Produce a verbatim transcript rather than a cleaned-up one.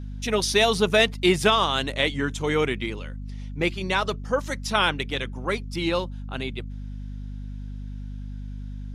National sales event is on at your Toyota dealer, making now the perfect time to get a great deal on a